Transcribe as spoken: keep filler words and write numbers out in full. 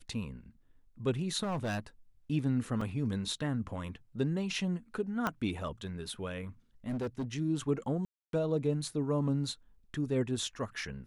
fifteen. But he saw that, even from a human standpoint, the nation could not be helped in this way, and that the Jews would only rebel against the Romans to their destruction.